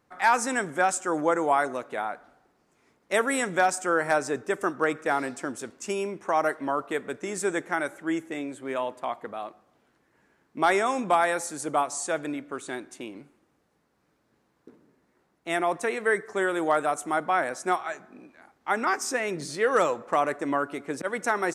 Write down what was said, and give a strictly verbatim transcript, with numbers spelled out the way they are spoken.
As an investor, what do I look at? Every investor has a different breakdown in terms of team, product, market, but these are the kind of three things we all talk about. My own bias is about seventy percent team. And I'll tell you very clearly why that's my bias. Now, I, I'm not saying zero product and market, because every time I